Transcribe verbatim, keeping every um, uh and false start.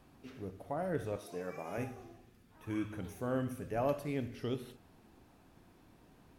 requires us thereby to confirm fidelity and truth